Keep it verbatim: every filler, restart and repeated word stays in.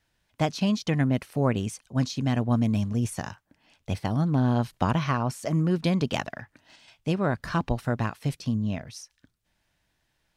That changed in her mid-forties when she met a woman named Lisa. They fell in love, bought a house, and moved in together. They were a couple for about fifteen years.